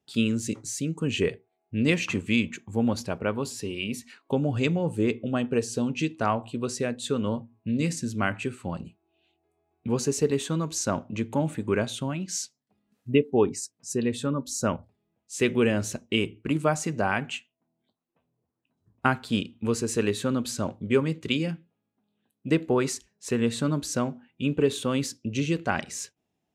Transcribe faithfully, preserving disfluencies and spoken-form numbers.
quinze cinco G. Neste vídeo, vou mostrar para vocês como remover uma impressão digital que você adicionou nesse smartphone. Você seleciona a opção de configurações, depois seleciona a opção segurança e privacidade. Aqui você seleciona a opção biometria, depois seleciona a opção impressões digitais.